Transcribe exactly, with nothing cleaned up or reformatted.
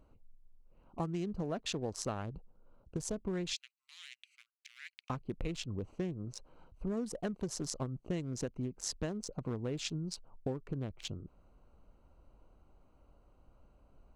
On the intellectual side, the separation of mind from direct occupation with things throws emphasis on things at the expense of relations or connection.